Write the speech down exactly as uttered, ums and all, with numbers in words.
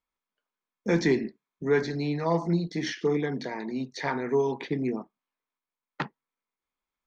Ydyn, rydyn ni'n ofni disgwyl amdani tan ar ôl cinio.